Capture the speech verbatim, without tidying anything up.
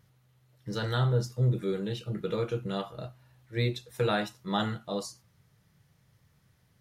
Sein Name ist ungewöhnlich und bedeutet nach Reed vielleicht „Mann aus